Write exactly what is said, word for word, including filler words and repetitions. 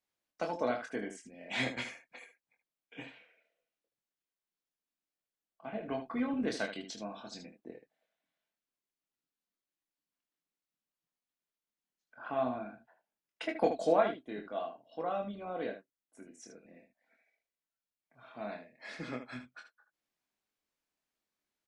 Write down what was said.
たことなくてですね。あれ、ろくじゅうよんでしたっけ、一番初めて。はい。結構怖いっていうか、ホラー味のあるやつですよね。はい。